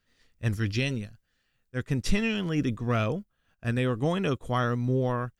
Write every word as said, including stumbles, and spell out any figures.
and Virginia. They're continuing to grow, and they are going to acquire more